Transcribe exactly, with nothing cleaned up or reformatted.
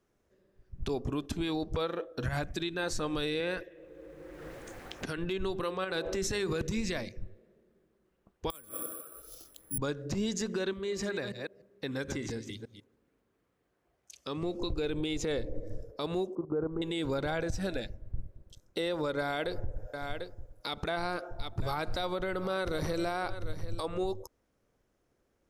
તો પૃથ્વી ઉપર રાત્રિના સમયે ઠંડીનું પ્રમાણ અતિશય વધી જાય, પણ બધી જ ગરમી છે ને એ નથી જતી. અમુક ગરમી છે, અમુક ગરમીની વરાળ છે ને એ વરાળ આપણા વાતાવરણમાં રહેલા અમુક